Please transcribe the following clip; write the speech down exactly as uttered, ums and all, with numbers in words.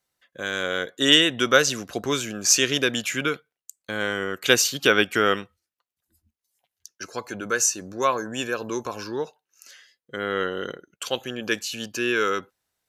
Heu et de base, il vous propose une série d'habitudes, heu, classiques avec, hem je crois que de base, c'est boire huit verres d'eau par jour, heu, trente minutes d'activité, heu